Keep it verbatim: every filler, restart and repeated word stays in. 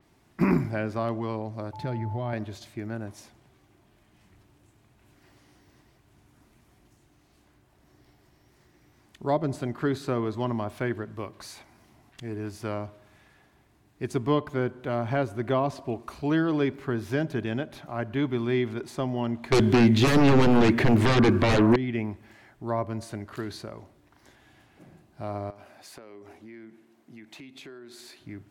as I will uh, tell you why in just a few minutes. Robinson Crusoe is one of my favorite books. It is uh, it's a book that uh, has the gospel clearly presented in it. I do believe that someone could be genuinely converted by reading Robinson Crusoe. Uh, so you you teachers, you